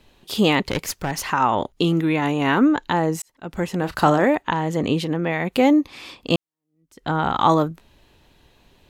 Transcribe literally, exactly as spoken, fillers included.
can't express how angry I am as a person of color, as an Asian American, and uh, all of